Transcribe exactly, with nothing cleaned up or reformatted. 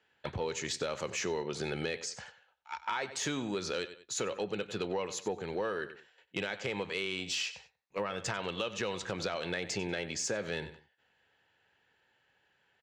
and poetry stuff, I'm sure, was in the mix. I, too, was a, sort of opened up to the world of spoken word. You know, I came of age around the time when Love Jones comes out in nineteen ninety-seven.